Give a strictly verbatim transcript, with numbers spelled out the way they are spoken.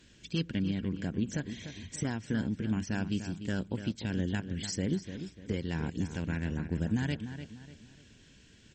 Știe premierul Gavriță, se află în prima sa vizită oficială la Bruxelles, de la instaurarea la guvernare.